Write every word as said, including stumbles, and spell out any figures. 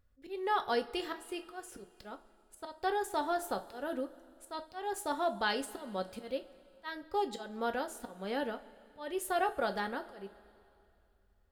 ଭିନ୍ନ ଐତିହାସିକ ସୂତ୍ର ସତରଶହ ସତର ରୁ ସତରଶହ ବାଇଶ ମଧ୍ୟରେ ତାଙ୍କ ଜନ୍ମର ସମୟର ପରିସର ପ୍ରଦାନ କରି